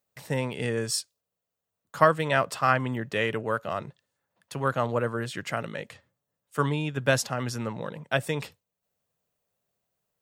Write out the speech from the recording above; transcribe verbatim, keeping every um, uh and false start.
thing is carving out time in your day to work on, to work on whatever it is you're trying to make. For me, the best time is in the morning. I think